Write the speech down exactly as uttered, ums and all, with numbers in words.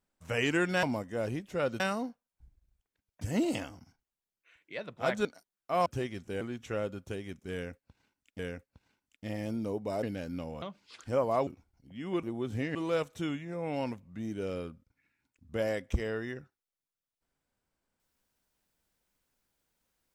Vader now? Oh, my God. He tried to down? Damn. Yeah, the black. I just, I'll take it there. He tried to take it there. There. And nobody in that know it. Oh. Hell, I you would it was here left too. You don't want to be the bag carrier.